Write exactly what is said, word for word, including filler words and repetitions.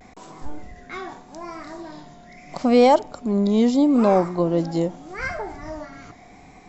кверк в нижнем новгороде